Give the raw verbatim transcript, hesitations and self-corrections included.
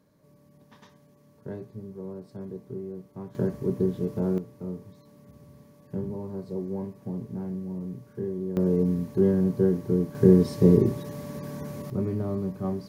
Craig Kimbrell has signed a three-year contract with the Chicago Cubs. Kimbrell has a one point nine one career E R A and three hundred thirty-three career saves. Let me know in the comments